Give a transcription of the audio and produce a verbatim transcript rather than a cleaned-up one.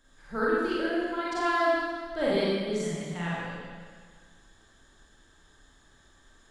Heard of the earth, my child, but it isn't inhabited.